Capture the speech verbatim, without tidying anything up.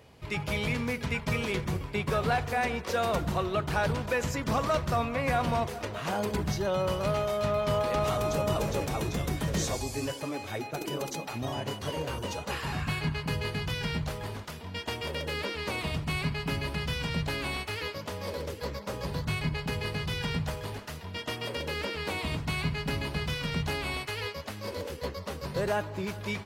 टिकिली मिटिकिली फुटी गला काईच भल ठारू बेसी भल तमे आम भाउज भाउज भाउज भाउज सबुदिन तमे भाई पाखे अछ आम आड़े थरे आउज राती